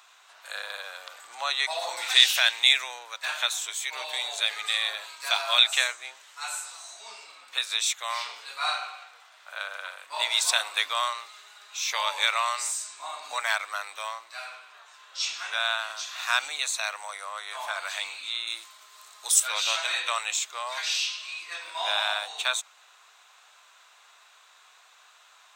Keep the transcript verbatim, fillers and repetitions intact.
ما یک کمیته فنی رو و تخصصی رو تو این زمینه فعال کردیم. پزشکان، نویسندگان، شاعران، هنرمندان و همه سرمایه‌های فرهنگی، استادان دانشگاه و کسب